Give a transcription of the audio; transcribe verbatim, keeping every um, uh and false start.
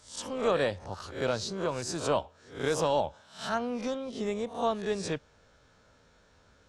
청결에 더 각별한 신경을 쓰죠. 그래서 항균 기능이 포함된 제품